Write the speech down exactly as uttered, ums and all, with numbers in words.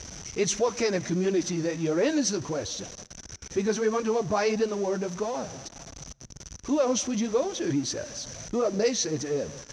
It's what kind of community that you're in is the question. Because we want to abide in the Word of God. Who else would you go to, he says. Who else? They say to him,